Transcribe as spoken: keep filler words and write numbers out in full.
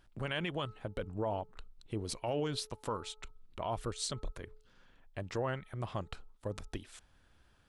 When anyone had been wronged, he was always the first to offer sympathy and join in the hunt for the thief.